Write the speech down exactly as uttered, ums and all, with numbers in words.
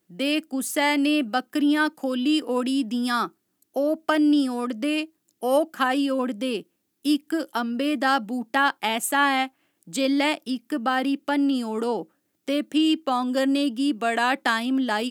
दे कुसै ने बक्करियां खोली ओड़ी दियां ओह् भन्नी ओड़दे ओह् खाई ओड़दे इक अम्बे दा बूह्टा ऐसा ऐ जेल्लै इक बारी भन्नी ओड़ो ते फ्ही पौंगरने गी बड़ा टाइम लाई